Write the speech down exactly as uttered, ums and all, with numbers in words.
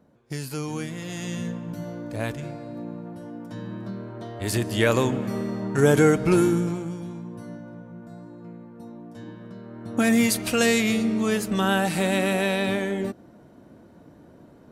Is the wind, Daddy? Is it yellow, red or blue? When he's playing with my hair